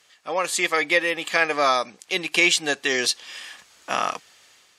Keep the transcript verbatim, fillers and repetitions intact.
I want to see if I get any kind of uh, indication that there's uh,